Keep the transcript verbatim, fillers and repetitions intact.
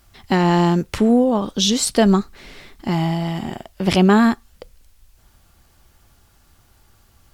euh, pour justement euh, vraiment